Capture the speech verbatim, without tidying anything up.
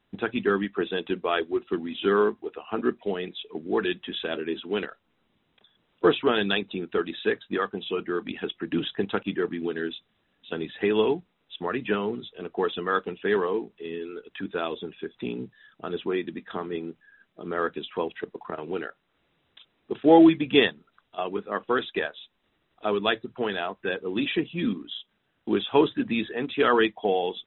Kentucky Derby presented by Woodford Reserve with one hundred points awarded to Saturday's winner. First run in nineteen thirty-six, the Arkansas Derby has produced Kentucky Derby winners Sonny's Halo, Smarty Jones, and of course American Pharoah in two thousand fifteen on his way to becoming America's twelfth Triple Crown winner. Before we begin uh, with our first guest, I would like to point out that Alicia Hughes, who has hosted these N T R A calls